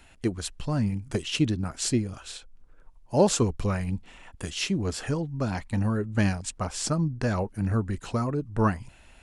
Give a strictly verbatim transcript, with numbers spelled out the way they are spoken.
It was plain that she did not see us. Also plain that she was held back in her advance by some doubt in her beclouded brain.